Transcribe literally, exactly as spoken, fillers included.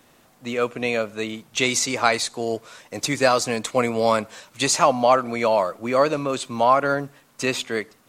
the opening of the J C High School in two thousand twenty-one, just how modern we are. We are the most modern district